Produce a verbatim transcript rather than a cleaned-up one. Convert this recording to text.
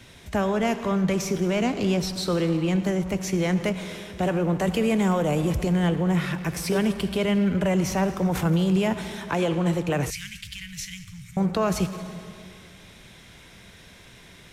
Ahora con Daisy Rivera, ella es sobreviviente de este accidente, para preguntar qué viene ahora. Ellas tienen algunas acciones que quieren realizar como familia, hay algunas declaraciones que quieren hacer en conjunto, así